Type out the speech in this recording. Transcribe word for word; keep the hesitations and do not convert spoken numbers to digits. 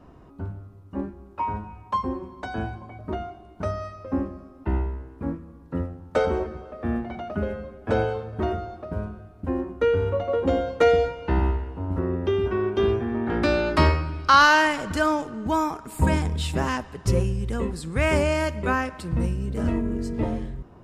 I don't want French fried potatoes, red ripe tomatoes.